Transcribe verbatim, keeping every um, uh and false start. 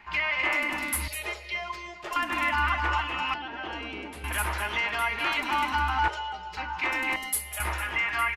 रखले रही